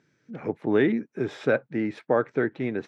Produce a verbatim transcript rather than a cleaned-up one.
hopefully, uh, set the Spark thirteen